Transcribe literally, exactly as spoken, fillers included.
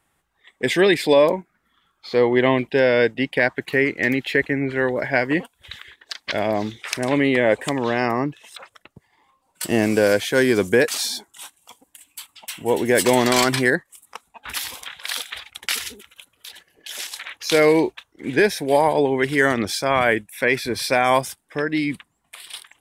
it's really slow, so we don't uh, decapitate any chickens or what have you. Um, now let me uh, come around and uh, show you the bits, what we got going on here. So this wall over here on the side faces south pretty